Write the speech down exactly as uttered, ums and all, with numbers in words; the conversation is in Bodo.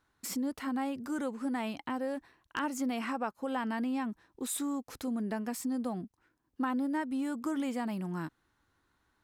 गासिनो थानाय गोरोबहोनाय आरो आरजिनाय हाबाखौ लानानै आं उसु खुथु मोनदांगासिनो दं, मानोना बेयो गोरलै जानाय नङा।